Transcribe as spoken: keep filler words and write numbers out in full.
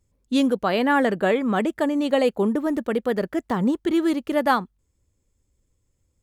இங்கு பயனாளர்கள் மடிக்கணினிகளை கொண்டு வந்து படிப்பதற்கு தனிப் பிரிவு இருக்கிறதாம்